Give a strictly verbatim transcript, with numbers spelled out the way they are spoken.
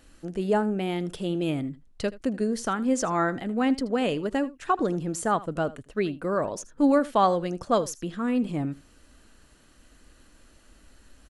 The young man came in, took the goose on his arm, and went away without troubling himself about the three girls, who were following close behind him.